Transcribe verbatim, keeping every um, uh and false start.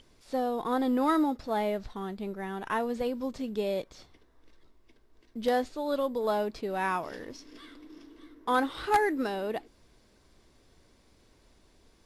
So on a normal play of Haunting Ground, I was able to get just a little below two hours. On hard mode,